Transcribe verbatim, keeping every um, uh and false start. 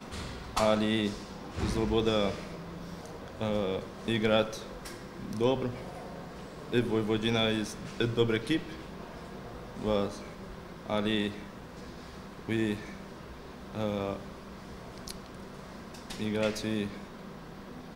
ali Sloboda uh, igrat dobro. Vojvodina je dobar ekip, ali vi uh, igrači